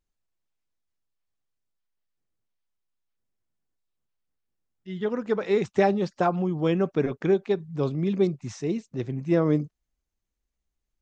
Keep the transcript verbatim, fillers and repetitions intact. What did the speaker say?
Y yo creo que este año está muy bueno, pero creo que dos mil veintiséis definitivamente